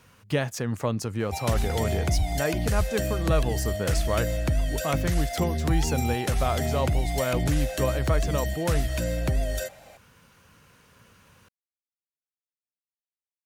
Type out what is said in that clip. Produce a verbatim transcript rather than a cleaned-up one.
get in front of your target audience. Now, you can have different levels of this, right? I think we've talked recently about examples where we've got, in fact, in our boring